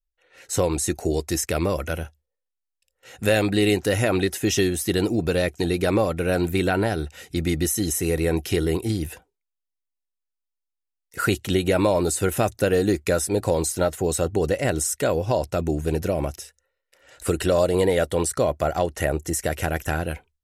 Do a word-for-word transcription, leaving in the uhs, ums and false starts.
som psykotiska mördare. Vem blir inte hemligt förtjust i den oberäkneliga mördaren Villanelle i B B C-serien Killing Eve? Skickliga manusförfattare lyckas med konsten att få oss att både älska och hata boven i dramat. Förklaringen är att de skapar autentiska karaktärer.